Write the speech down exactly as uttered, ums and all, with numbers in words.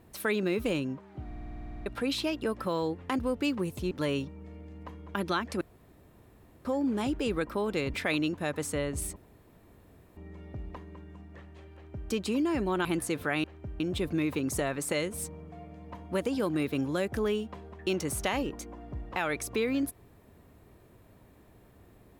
Free moving. Appreciate your call and we'll be with you, Lee. I'd like to... Call may be recorded for training purposes. Did you know Monarch comprehensive range of moving services? Whether you're moving locally, interstate, our experience